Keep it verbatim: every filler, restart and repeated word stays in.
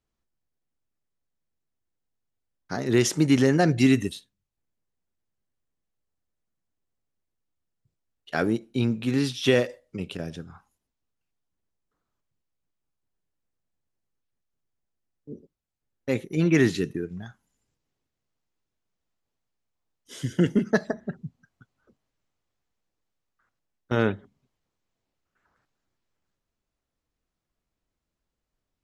Yani resmi dillerinden biridir. Ya bir İngilizce mi ki acaba? Peki İngilizce diyorum ya. Evet.